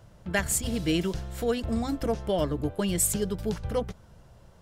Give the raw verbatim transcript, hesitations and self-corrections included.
Darcy Ribeiro foi um antropólogo conhecido por propor